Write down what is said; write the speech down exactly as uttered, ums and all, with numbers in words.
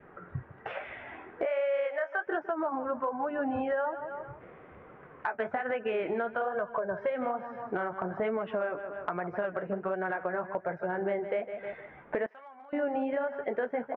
Eh, nosotros somos un grupo muy unido, a pesar de que no todos nos conocemos, no nos conocemos, yo a Marisol, por ejemplo, no la conozco personalmente, pero somos muy unidos, entonces